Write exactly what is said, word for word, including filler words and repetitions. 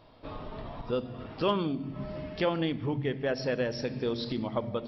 तो तुम क्यों नहीं भूखे प्यासे रह सकते उसकी मोहब्बत